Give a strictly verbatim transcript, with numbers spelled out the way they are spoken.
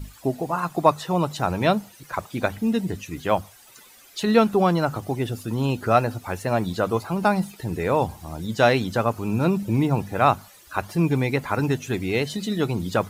꼭 꼬박꼬박 채워넣지 않으면 갚기가 힘든 대출이죠. 칠 년 동안이나 갖고 계셨으니 그 안에서 발생한 이자도 상당했을 텐데요. 이자에 이자가 붙는 복리 형태라 같은 금액의 다른 대출에 비해 실질적인 이자